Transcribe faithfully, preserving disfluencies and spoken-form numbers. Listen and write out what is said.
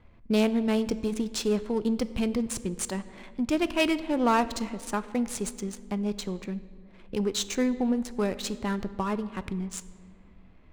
Nan remained a busy, cheerful, independent spinster and dedicated her life to her suffering sisters and their children, in which true woman's work she found abiding happiness.